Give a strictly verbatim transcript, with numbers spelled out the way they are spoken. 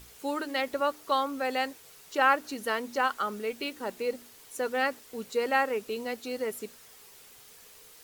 food network com वेल्यान चार चीजांच्या आमलेटी खातीर सगळ्यांत ऊंचेल्या रेटींगाची रेसिपी